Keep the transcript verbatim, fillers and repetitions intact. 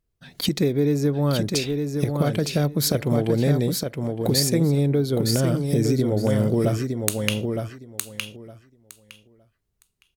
Kiteeberezebwa nti ekwata kya kusatu mu bunene ku sseŋŋendo zonna eziri mu bwengula.